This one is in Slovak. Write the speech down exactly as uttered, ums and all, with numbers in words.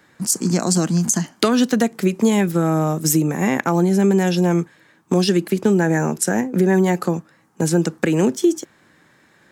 ide o zornice. To, že teda kvitne v, v zime, ale neznamená, že nám môže vykvitnúť na Vianoce. Vieme ju nejako, nazvem to, prinútiť?